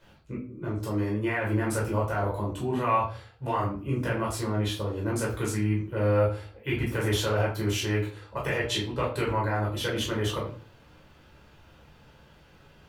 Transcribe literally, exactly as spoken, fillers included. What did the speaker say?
nem tudom én, nyelvi, nemzeti határokon túlra, van internacionalista, vagy nemzetközi ö, építkezésre lehetőség, a tehetség utat tör magának, és elismerést kap.